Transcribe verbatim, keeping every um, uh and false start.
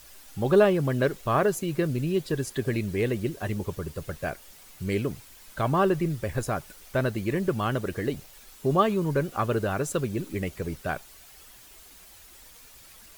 முகலாய மன்னர் பாரசீக மினியேச்சரிஸ்டுகளின் வேலையில் அறிமுகப்படுத்தப்பட்டார், மேலும் கமாலெடின் பெஹ்சாத் தனது இரண்டு மாணவர்களை ஹுமாயூனுடன் அவரது அரசவையில் இணைக்க வைத்தார்.